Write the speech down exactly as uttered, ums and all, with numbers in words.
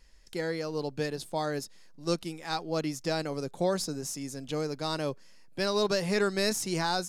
scary a little bit as far as looking at what he's done over the course of the season. Joey Logano been a little bit hit or miss. He has